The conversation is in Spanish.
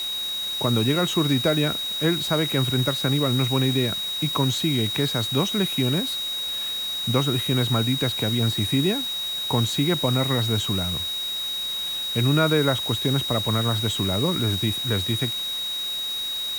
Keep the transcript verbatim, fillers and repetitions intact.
Cuando llega al sur de Italia, él sabe que enfrentarse a Aníbal no es buena idea y consigue que esas dos legiones, dos legiones malditas que había en Sicilia, consigue ponerlas de su lado. En una de las cuestiones para ponerlas de su lado les, di- les dice